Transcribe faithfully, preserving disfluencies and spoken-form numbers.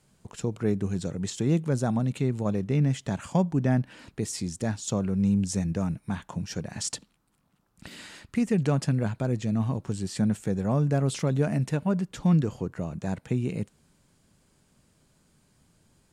اکتبر دو هزار و بیست و یک و زمانی که والدینش در خواب بودند به سیزده سال و نیم زندان محکوم شده است. پیتر داتن، رهبر جناح اپوزیسیون فدرال در استرالیا، انتقاد تند خود را در پی